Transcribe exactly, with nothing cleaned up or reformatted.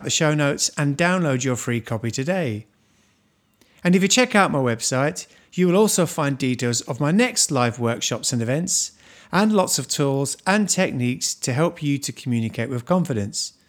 the show notes and download your free copy today. And if you check out my website, you will also find details of my next live workshops and events, and lots of tools and techniques to help you to communicate with confidence.